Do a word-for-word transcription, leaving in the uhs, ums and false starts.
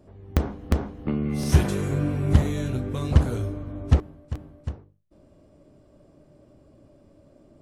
Sitting in a bunker.